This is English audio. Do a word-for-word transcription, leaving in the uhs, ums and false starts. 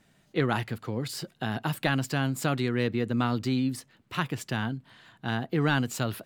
Iraq, of course, uh, Afghanistan, Saudi Arabia, the Maldives, Pakistan, uh, Iran itself